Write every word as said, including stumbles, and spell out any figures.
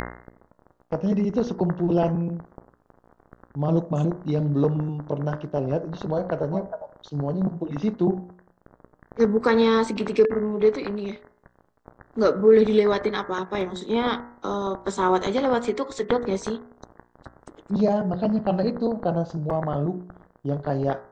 katanya di situ sekumpulan makhluk-makhluk yang belum pernah kita lihat, itu semuanya katanya semuanya ngumpul di situ. Ya bukannya segitiga Bermuda itu ini ya, nggak boleh dilewatin apa-apa ya, maksudnya uh, pesawat aja lewat situ kesedot nggak sih? Iya, makanya karena itu, karena semua makhluk yang kayak